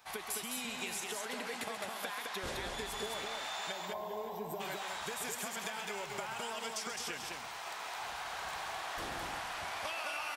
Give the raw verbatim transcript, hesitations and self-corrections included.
Fatigue is starting to become a factor at this point. This is coming down to a battle of attrition.